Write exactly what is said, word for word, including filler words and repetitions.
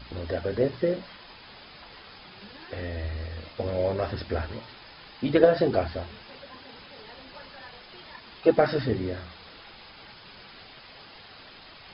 no te apetece eh, o no haces planes y te quedas en casa, ¿qué pasa ese día?